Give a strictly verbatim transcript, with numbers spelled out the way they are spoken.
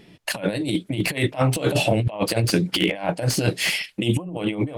可能你你可以当做一个红包这样子给啊，但是你问我有没有